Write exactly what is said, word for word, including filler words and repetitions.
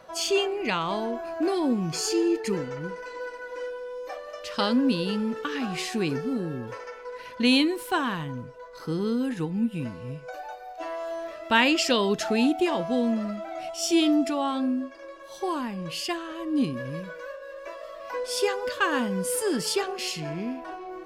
轻饶弄溪渚。澄明爱水物，临泛何容语。白首垂钓翁，新妆浣纱女。相看似相识，